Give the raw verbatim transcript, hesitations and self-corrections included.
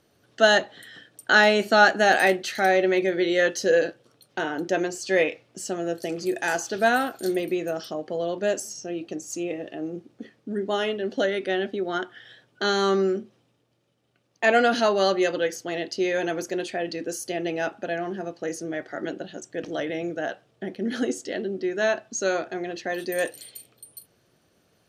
but I thought that I'd try to make a video to uh, demonstrate some of the things you asked about, and maybe they'll help a little bit so you can see it and rewind and play again if you want. Um, I don't know how well I'll be able to explain it to you, and I was going to try to do this standing up, but I don't have a place in my apartment that has good lighting that I can really stand and do that, so I'm going to try to do it